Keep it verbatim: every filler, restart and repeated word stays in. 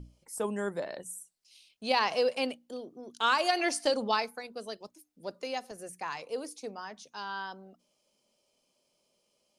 so nervous. Yeah, it, and I understood why Frank was like, what the, what the F is this guy? It was too much. Um,